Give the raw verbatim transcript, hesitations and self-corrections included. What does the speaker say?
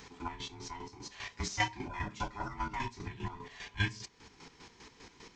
information sentence. The second page of the video is